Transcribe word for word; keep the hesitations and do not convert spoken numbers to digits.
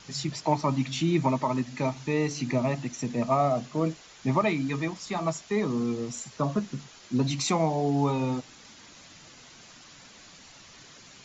des substances addictives, on a parlé de café, cigarettes, et cetera, alcool. Mais voilà, il y avait aussi un aspect, euh, c'était en fait l'addiction au, euh,